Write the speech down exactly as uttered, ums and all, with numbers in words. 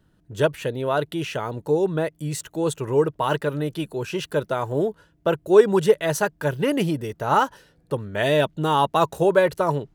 जब शनिवार की शाम को मैं ईस्ट कोस्ट रोड पार करने की कोशिश करता हूँ पर कोई मुझे ऐसा करने नहीं देता तो मैं अपना आपा खो बैठता हूँ।